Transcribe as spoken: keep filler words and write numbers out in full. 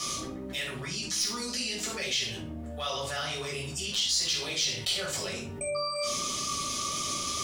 and read through the information while evaluating each situation carefully.